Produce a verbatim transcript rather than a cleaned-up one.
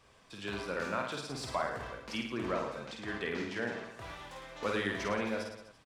Messages that are not just inspiring, but deeply relevant to your daily journey. Whether you're joining us